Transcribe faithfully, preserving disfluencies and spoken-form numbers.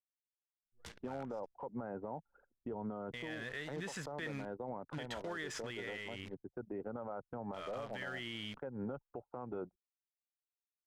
Ils ont leur propre maison. Puis on a un taux important de maisons en très mauvais état qui nécessitent des rénovations majeures. On a près de neuf pour cent de